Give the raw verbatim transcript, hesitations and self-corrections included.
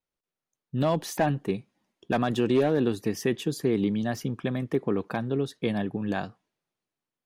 No obstante, la mayoría de los desechos se elimina simplemente colocándolos en algún lado.